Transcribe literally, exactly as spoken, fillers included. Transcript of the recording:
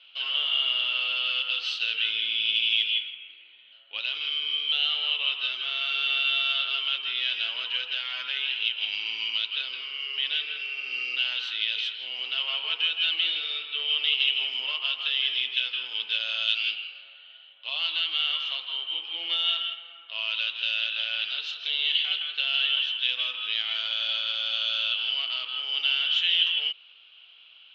السبيل ولما ورد ماء مدين وجد عليه أمة من الناس يسقون ووجد من دونهم امرأتين تذودان قال ما خطبكما قالتا لا نسقي حتى يصدر الرعاء وأبونا شيخ